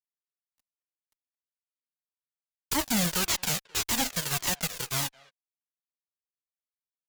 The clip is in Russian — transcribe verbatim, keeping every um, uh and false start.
Путин, дочке, четыреста двадцатый филиал.